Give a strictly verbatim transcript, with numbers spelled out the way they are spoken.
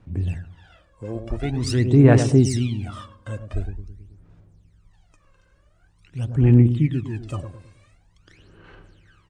Vous pouvez nous aider à saisir un peu la plénitude de temps.